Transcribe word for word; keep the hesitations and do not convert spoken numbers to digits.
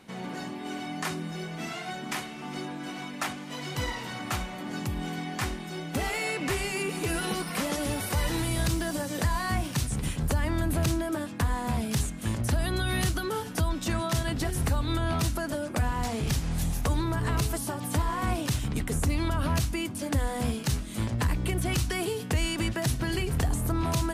Tonight